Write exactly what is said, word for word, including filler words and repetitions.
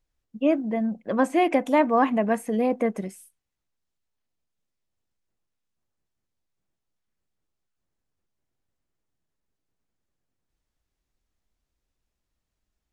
جدا، بس هي كانت لعبة واحدة بس اللي هي تترس.